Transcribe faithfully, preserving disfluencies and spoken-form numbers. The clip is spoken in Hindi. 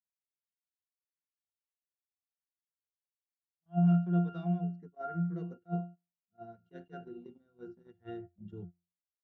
हाँ, हाँ, थोड़ा बताओ ना उसके बारे में थोड़ा बताओ। अ, क्या-क्या दिल्ली में वैसे है जो